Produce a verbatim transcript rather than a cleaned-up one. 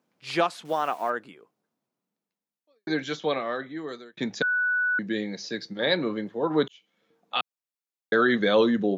just want to argue. Either just want to argue or they're content with being a sixth man moving forward, which is very valuable